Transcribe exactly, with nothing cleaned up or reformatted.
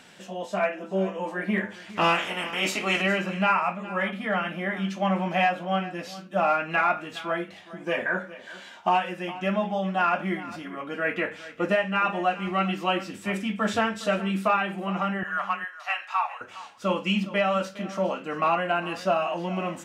this whole side of the boat over here. Uh, and then basically there is a knob right here on here. Each one of them has one, this uh, knob that's right there. Uh, is a dimmable knob here. You can see it real good right there. But that knob will let me run these lights at fifty percent, seventy-five, one hundred, or one hundred ten power. So these ballasts control it. They're mounted on this uh, aluminum